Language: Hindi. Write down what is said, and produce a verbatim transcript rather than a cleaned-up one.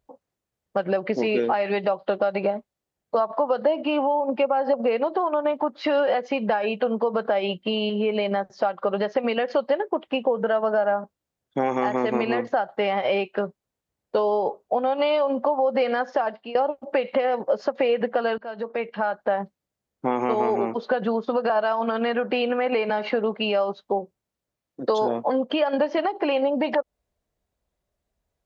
मतलब किसी okay. आयुर्वेद डॉक्टर का दिखाया। तो आपको पता है कि वो उनके पास जब गए ना तो उन्होंने कुछ ऐसी डाइट उनको बताई कि ये लेना स्टार्ट करो, जैसे मिलेट्स होते हैं ना, कुटकी कोदरा वगैरह, हाँ, हाँ, ऐसे हाँ, मिलेट्स हाँ. आते हैं एक, तो उन्होंने उनको वो देना स्टार्ट किया। और पेठे, सफेद कलर का जो पेठा आता है, हाँ, हाँ, तो हाँ, हाँ. उसका जूस वगैरह उन्होंने रूटीन में लेना शुरू किया उसको। तो अच्छा। उनकी अंदर से ना क्लीनिंग भी